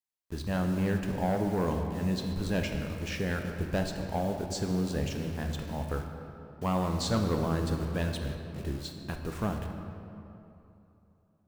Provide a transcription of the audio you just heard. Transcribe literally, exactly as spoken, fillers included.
is now near to all the world and is in possession of a share of the best of all that civilization has to offer, while on some of the lines of advancement it is at the front.